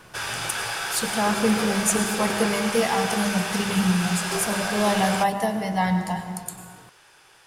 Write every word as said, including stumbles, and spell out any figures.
Su trabajo influenció fuertemente a otras doctrinas hindúes, sobre todo a la Advaita Vedanta.